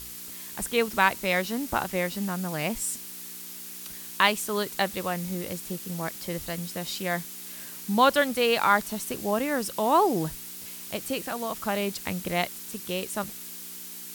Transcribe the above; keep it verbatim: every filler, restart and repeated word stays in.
A scaled back version, but a version nonetheless. I salute everyone who is taking work to the Fringe this year. Modern day artistic warriors all. It takes a lot of courage and grit to get some